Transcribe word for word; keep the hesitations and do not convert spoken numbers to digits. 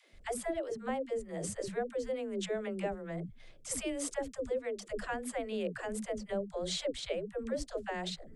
I said it was my business, as representing the German government, to see the stuff delivered to the consignee at Constantinople shipshape and Bristol fashion.